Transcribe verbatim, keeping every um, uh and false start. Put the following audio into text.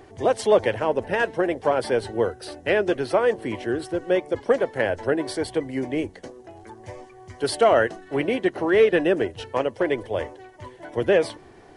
Let's look at how the pad printing process works and the design features that make the Print-A-Pad printing system unique. To start, we need to create an image on a printing plate. For this,